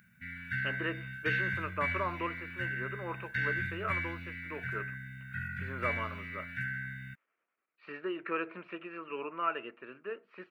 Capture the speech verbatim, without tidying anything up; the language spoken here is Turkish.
Yani direkt beşinci sınıftan sonra Anadolu Lisesi'ne giriyordun. Ortaokul ve liseyi Anadolu Lisesi'nde okuyordun. Bizim zamanımızda. Sizde ilköğretim sekiz yıl zorunlu hale getirildi. Siz